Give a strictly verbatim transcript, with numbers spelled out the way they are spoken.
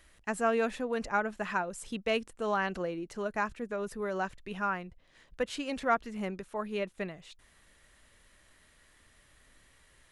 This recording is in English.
As Alyosha went out of the house, he begged the landlady to look after those who were left behind, but she interrupted him before he had finished.